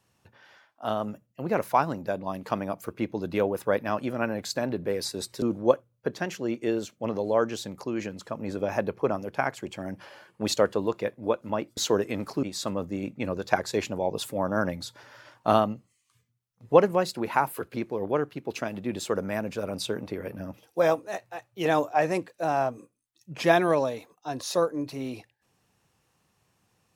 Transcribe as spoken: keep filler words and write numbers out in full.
Um, and we got a filing deadline coming up for people to deal with right now, even on an extended basis, to what potentially is one of the largest inclusions companies have had to put on their tax return. We start to look at what might sort of include some of the, you know, the taxation of all this foreign earnings. Um, what advice do we have for people, or what are people trying to do to sort of manage that uncertainty right now? Well, you know, I think um, generally uncertainty